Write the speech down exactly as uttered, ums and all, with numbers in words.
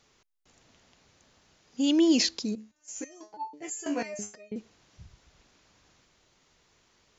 мимишки ссылку смской